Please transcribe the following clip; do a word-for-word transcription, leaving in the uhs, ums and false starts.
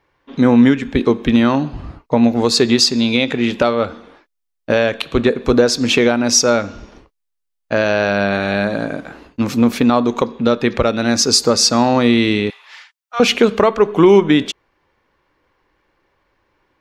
minha humilde opinião, como você disse, ninguém acreditava é, que podia, pudéssemos chegar nessa é, no, no final do, da temporada nessa situação, e acho que o próprio clube